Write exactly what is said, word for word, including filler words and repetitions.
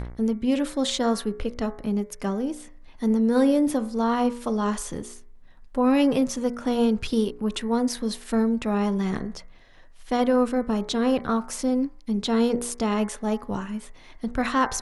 and the beautiful shells we picked up in its gullies, and the millions of live phallaces, boring into the clay and peat which once was firm dry land, fed over by giant oxen and giant stags likewise, and perhaps